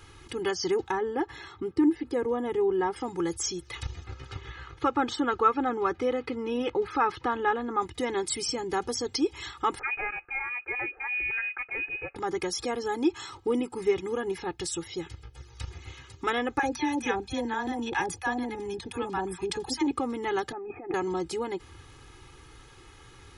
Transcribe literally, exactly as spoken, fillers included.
mitondra azy ireo alina mitoy ny fikaroana ireo olona fa mbola tsy hita. Fampandrosoana goavana no ateraky ny fahavitany lalana mampitoy Antsy Andapa satria Madagasikara zany hoy ny gouvernoura ny faritra Sofia. Manana paikady ampianana ny ady tany amin'ny tontolo ambanivohitra kosa ny komina Alakamisy Andranomadio